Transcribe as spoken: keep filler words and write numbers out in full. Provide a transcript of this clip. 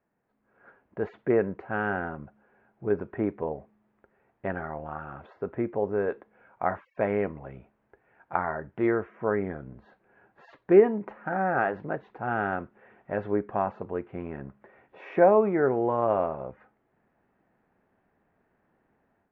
to spend time with the people in our lives, the people that are family, our dear friends. Spend time, as much time as we possibly can. Show your love